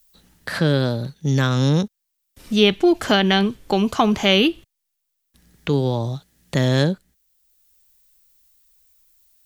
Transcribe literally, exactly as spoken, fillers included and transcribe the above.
khả năng, 也不可能 cũng không thể. Đùa tớ